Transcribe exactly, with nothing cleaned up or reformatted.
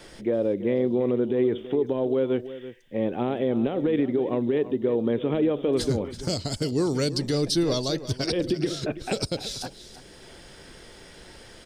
Got a game going on today. It's football weather, and I am not ready to go. I'm ready to go, man. So how y'all fellas doing? We're ready to go, too. I like that. Ready to go.